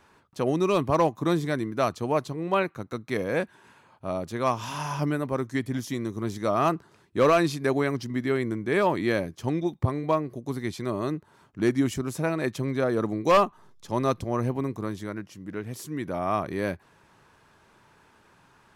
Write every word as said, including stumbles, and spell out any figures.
자, 오늘은 바로 그런 시간입니다. 저와 정말 가깝게 아, 제가 하 하면은 바로 귀에 들릴 수 있는 그런 시간. 열한 시 내 고향 준비되어 있는데요. 예, 전국 방방 곳곳에 계시는 라디오쇼를 사랑하는 애청자 여러분과 전화 통화를 해보는 그런 시간을 준비를 했습니다. 예.